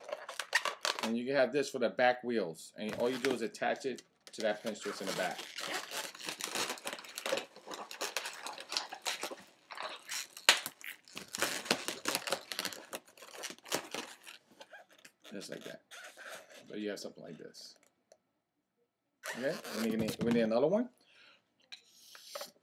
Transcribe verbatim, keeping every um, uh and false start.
And you can have this for the back wheels. And all you do is attach it to that pinch twist in the back. Just like that. So you have something like this. Okay? We need, we need another one.